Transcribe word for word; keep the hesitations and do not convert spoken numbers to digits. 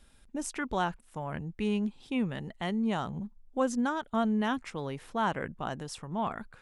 Mister Blackthorne, being human and young, was not unnaturally flattered by this remark,